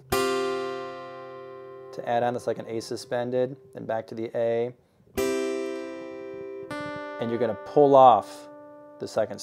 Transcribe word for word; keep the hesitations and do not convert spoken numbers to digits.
to add on. That's like an A suspended, then back to the A, and you're going to pull off the second